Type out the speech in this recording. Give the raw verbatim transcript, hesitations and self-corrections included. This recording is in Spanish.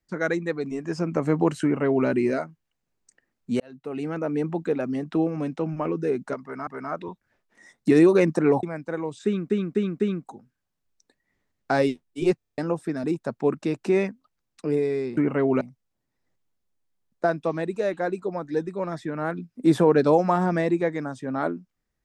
sacar a Independiente Santa Fe por su irregularidad y al Tolima también porque también tuvo momentos malos del campeonato. Yo digo que entre los, entre los cinco, cinco, cinco ahí están los finalistas, porque es que eh, su irregular. Tanto América de Cali como Atlético Nacional, y sobre todo más América que Nacional,